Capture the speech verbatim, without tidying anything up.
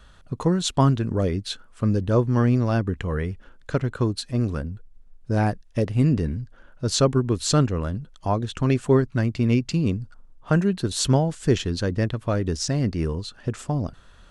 A correspondent writes from the Dove Marine Laboratory, Cuttercoats, England, that at Hindon, a suburb of Sunderland, August twenty-fourth, nineteen eighteen, hundreds of small fishes identified as sand eels had fallen.